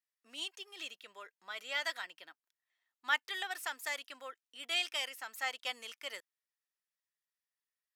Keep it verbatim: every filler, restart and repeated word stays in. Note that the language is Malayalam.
മീറ്റിംഗിലിരിക്കുമ്പോൾ മര്യാദ കാണിക്കണം. മറ്റുള്ളവർ സംസാരിക്കുമ്പോൾ ഇടയിൽ കയറി സംസാരിക്കാൻ നിൽക്കരുത്.